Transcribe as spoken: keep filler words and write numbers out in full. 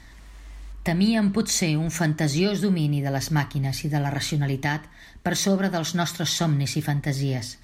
Temíem potser un fantasiós domini de les màquines i de la racionalitat per sobre dels nostres somnis i fantasies.